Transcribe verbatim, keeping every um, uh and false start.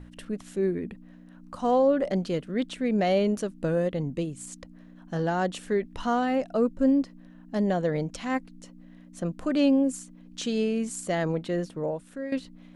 stuffed with food, cold and yet rich remains of bird and beast, a large fruit pie opened, another intact, some puddings, cheese, sandwiches, raw fruit,